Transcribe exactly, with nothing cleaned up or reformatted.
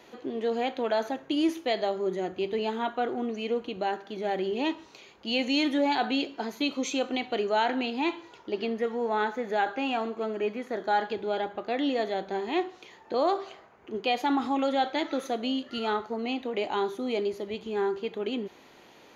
जो है थोड़ा सा टीस पैदा हो जाती है। तो यहाँ पर उन वीरों की बात की जा रही है कि ये वीर जो है अभी हंसी खुशी अपने परिवार में हैं, लेकिन जब वो वहाँ से जाते हैं या उनको अंग्रेज़ी सरकार के द्वारा पकड़ लिया जाता है तो कैसा माहौल हो जाता है। तो सभी की आंखों में थोड़े आंसू, यानी सभी की आंखें थोड़ी